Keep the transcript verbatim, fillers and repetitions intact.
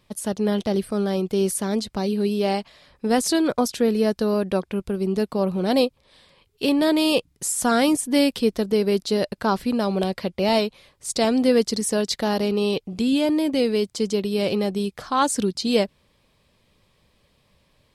ਸਾਡੇ ਨਾਲ telephone line ਤੇ ਸਾਂਝ ਪਾਈ ਹੋਈ ਹੈ ਵੈਸਟਰਨ ਆਸਟ੍ਰੇਲੀਆ ਤੋਂ ਡਾਕਟਰ ਪਰਵਿੰਦਰ ਕੌਰ ਹੋਣਾ ਨੇ। ਇਹਨਾਂ ਨੇ ਸਾਇੰਸ ਦੇ ਖੇਤਰ ਦੇ ਵਿੱਚ ਕਾਫੀ ਨਾਮਣਾ ਖੱਟਿਆ ਹੈ, ਸਟੈਮ ਦੇ ਵਿੱਚ ਰਿਸਰਚ ਕਰ ਰਹੇ ਨੇ, ਡੀ ਐਨ ਏ ਦੇ ਵਿੱਚ ਜਿਹੜੀ ਹੈ ਇਹਨਾਂ ਦੀ ਖਾਸ ਰੁਚੀ ਹੈ।